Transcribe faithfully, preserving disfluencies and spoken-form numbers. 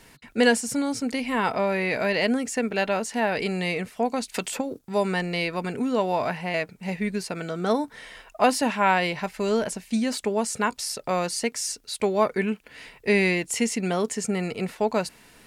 Men altså sådan noget som det her, og, og et andet eksempel er der også her en, en frokost for to, hvor man, hvor man udover at have, have hygget sig med noget mad, også har, har fået altså fire store snaps og seks store øl øh, til sin mad, til sådan en, en frokost.